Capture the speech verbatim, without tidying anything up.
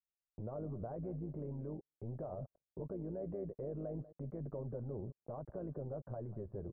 నాలుగు బ్యాగేజీ క్లెయిమ్లు ఇంకా ఒక యునైటెడ్ ఎయిర్లైన్స్ టికెట్ కౌంటర్ను తాత్కాలికంగా ఖాళీ చేశారు.